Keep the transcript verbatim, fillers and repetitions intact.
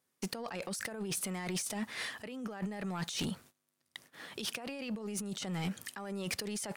aj Oscarový scenárista Ring Lardner mladší. Ich kariéry boli zničené, ale niektorí sa